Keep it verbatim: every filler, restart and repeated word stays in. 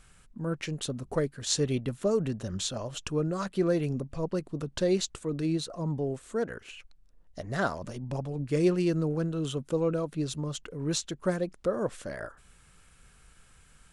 Merchants of the Quaker City devoted themselves to inoculating the public with a taste for these humble fritters, and now they bubble gaily in the windows of Philadelphia's most aristocratic thoroughfare.